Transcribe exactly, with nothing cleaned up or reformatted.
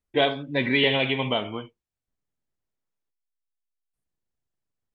Gak negeri yang lagi membangun.